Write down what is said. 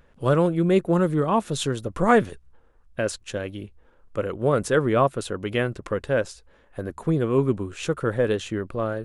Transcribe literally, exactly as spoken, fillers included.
"Why don't you make one of your officers the private?" asked Shaggy. But at once every officer began to protest, and the Queen of Oogaboo shook her head as she replied,